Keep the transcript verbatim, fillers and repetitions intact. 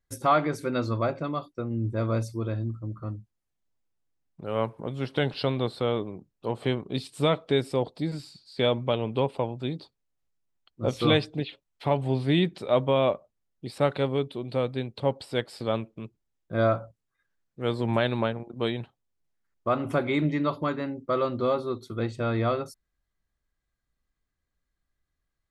des Tages, wenn er so weitermacht, dann wer weiß, wo der hinkommen kann. Ja, also ich denke schon, dass er auf jeden ich sag, der ist auch dieses Jahr Ballon d'Or Favorit. Ach Äh, so. Vielleicht nicht Favorit, aber ich sag, er wird unter den Top sechs landen. Ja. Wäre so meine Meinung über ihn. Wann vergeben die nochmal den Ballon d'Or, so zu welcher Jahres?